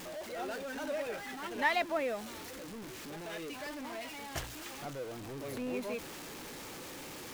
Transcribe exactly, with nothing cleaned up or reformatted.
Dale, pollo. Sí, sí.